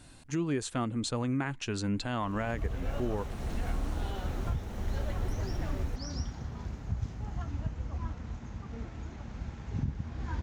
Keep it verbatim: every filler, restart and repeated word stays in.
Julius found him selling matches in town, ragged and poor.